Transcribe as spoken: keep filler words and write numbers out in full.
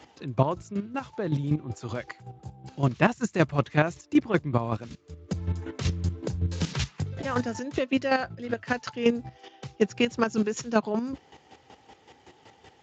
in Bautzen nach Berlin und zurück. Und das ist der Podcast Die Brückenbauerin. Ja, und da sind wir wieder, liebe Katrin. Jetzt geht es mal so ein bisschen darum,